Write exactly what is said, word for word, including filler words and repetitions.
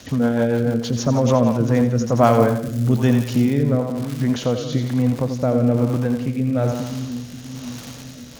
czy samorządy zainwestowały w budynki, no w większości gmin powstały nowe budynki gimnazjum.